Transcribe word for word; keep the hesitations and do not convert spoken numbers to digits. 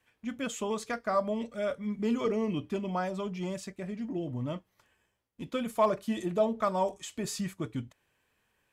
de pessoas que acabam é, melhorando, tendo mais audiência que a Rede Globo, né? Então ele fala que ele dá um canal específico aqui.